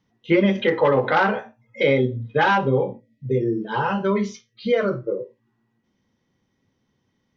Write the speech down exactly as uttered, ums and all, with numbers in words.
tienes que colocar el dado del lado izquierdo.